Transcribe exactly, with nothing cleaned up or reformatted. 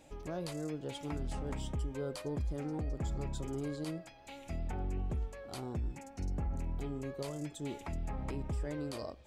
Right here, we're just gonna switch to the gold camera, which looks amazing. Um, and we go into a training log.